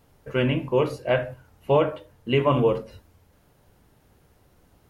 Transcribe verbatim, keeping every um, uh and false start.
training course at Fort Leavenworth.